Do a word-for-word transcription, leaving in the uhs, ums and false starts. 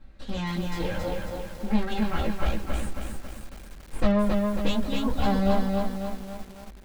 can do really hard things. So thank you all